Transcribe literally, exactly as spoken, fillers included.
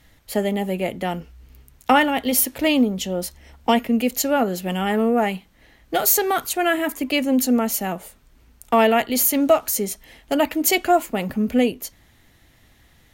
so they never get done. I like lists of cleaning chores I can give to others when I am away, not so much when I have to give them to myself. I like lists in boxes that I can tick off when complete.